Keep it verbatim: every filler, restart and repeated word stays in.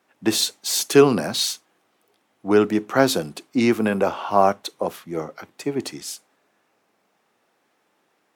This stillness will be present even in the heart of your activities.